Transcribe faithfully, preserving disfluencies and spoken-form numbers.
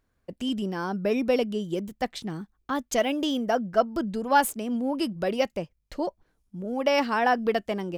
ಪ್ರತಿದಿನ ಬೆಳ್ಬೆಳಗ್ಗೆ ಎದ್ದ್ ತಕ್ಷಣ ಆ ಚರಂಡಿಯಿಂದ ಗಬ್ಬು ದುರ್ವಾಸ್ನೆ ಮೂಗಿಗ್ ಬಡ್ಯತ್ತೆ, ಥು, ಮೂಡೇ ಹಾಳಾಗ್ಬಿಡತ್ತೆ ನಂಗೆ.